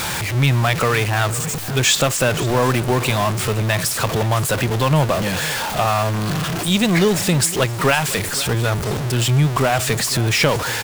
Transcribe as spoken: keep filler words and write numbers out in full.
me and Mike already have, there's stuff that we're already working on for the next couple of months that people don't know about. Yeah. Um, even little things like graphics, for example. There's new graphics to the show.